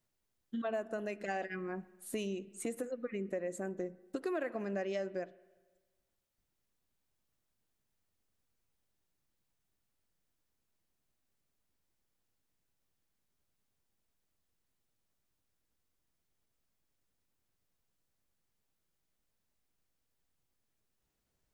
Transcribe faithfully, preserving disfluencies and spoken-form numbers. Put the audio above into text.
Un maratón de K-drama. Sí, sí está súper interesante. ¿Tú qué me recomendarías ver?